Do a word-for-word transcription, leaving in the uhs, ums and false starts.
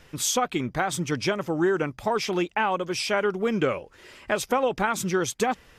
sucking passenger Jennifer Reardon partially out of a shattered window. As fellow passengers death